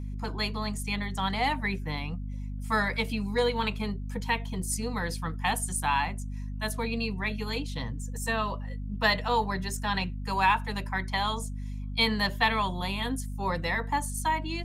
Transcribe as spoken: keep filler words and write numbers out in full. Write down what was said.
put labeling standards on everything. For if you really want to con- protect consumers from pesticides, that's where you need regulations. So, but, oh, we're just going to go after the cartels in the federal lands for their pesticide use?